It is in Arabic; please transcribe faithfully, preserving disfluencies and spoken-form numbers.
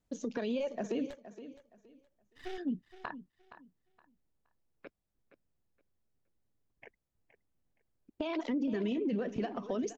السكريات اساسا. كان عندي زمان، دلوقتي لا خالص.